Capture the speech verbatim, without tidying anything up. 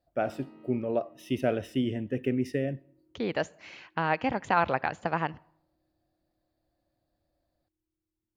päässyt kunnolla sisälle siihen tekemiseen. Kiitos. Äh, kerroksä Arla kanssa vähän